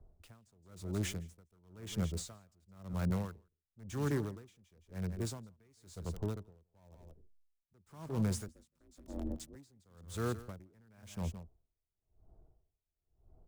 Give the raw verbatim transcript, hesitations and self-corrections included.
Council resolutions that the relation of the sides is not a minority, majority relationship, and it is on the basis of a political equality. The problem is that this principle and its reasons are observed by the international